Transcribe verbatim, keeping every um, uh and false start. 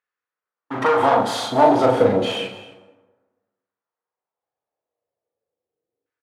Então vamos, vamos à frente.